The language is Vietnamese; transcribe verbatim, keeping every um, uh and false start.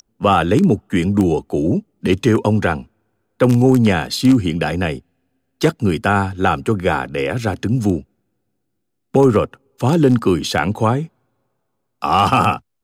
và lấy một chuyện đùa cũ để trêu ông rằng trong ngôi nhà siêu hiện đại này, chắc người ta làm cho gà đẻ ra trứng vuông. Poirot phá lên cười sảng khoái. À,